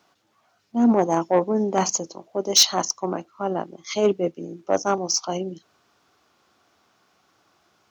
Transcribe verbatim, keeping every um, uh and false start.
نه مادر قربون دستتون، خودش هست، کمک حالمه. خیر ببینید، بازم عذرخواهی میکنم.